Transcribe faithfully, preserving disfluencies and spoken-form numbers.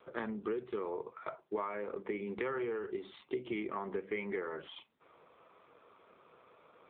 and brittle, while the interior is sticky on the fingers.